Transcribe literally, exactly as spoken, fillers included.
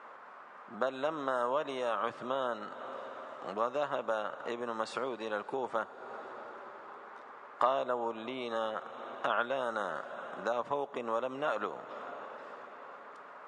بل لما ولي عثمان وذهب ابن مسعود إلى الكوفة قال ولينا أعلانا ذا فوق ولم نألو.